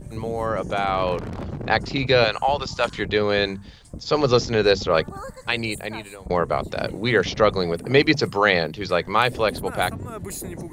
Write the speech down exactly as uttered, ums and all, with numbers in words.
more about Actiga and all the stuff you're doing. Someone's listening to this, they're like, I need I need to know more about that. We are struggling with, maybe it's a brand who's like, my flexible pack